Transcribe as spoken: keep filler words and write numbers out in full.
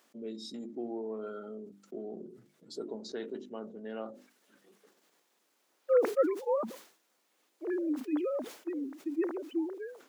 Merci pour, euh, pour ce conseil que tu m'as donné là.